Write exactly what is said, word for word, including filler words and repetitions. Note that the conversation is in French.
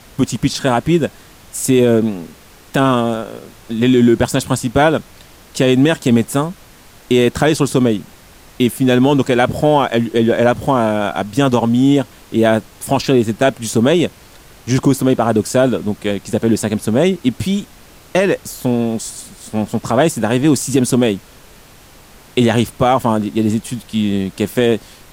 petit pitch très rapide, c'est euh, t'as un, le, le, le personnage principal qui a une mère qui est médecin et elle travaille sur le sommeil. Et finalement, donc elle apprend, elle, elle, elle apprend à, à bien dormir et à franchir les étapes du sommeil jusqu'au sommeil paradoxal, donc euh, qui s'appelle le cinquième sommeil. Et puis elle, son, son, son travail, c'est d'arriver au sixième sommeil. Et il n'y arrive pas. Enfin, il y a des études qui, qu'elle fait